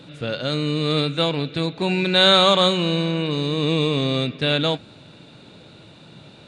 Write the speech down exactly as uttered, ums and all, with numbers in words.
فأنذرتكم نارا تلظى